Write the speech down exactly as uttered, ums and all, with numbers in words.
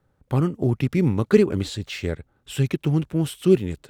پنن O T P مہٕ کٔرو أمس سۭتۍ شیر۔ سُہ ہیٚکہ تہنٛد پونٛسہٕ ژوٗرِ نِتھ۔